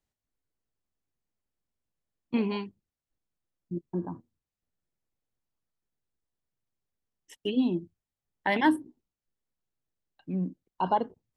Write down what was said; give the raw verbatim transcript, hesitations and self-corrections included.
Ujú. Me encanta. Sí. Además, mm, aparte.